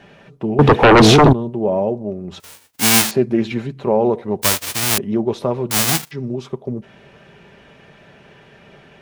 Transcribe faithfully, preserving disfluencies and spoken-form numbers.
Tô colecionando álbuns e C Ds de vitrola que meu pai tinha, e eu gostava de, de música como